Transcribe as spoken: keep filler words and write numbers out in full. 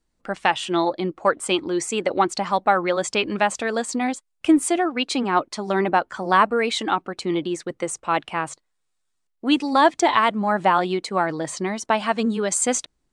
professional in Port Saint Lucie that wants to help our real estate investor listeners, consider reaching out to learn about collaboration opportunities with this podcast. We'd love to add more value to our listeners by having you assist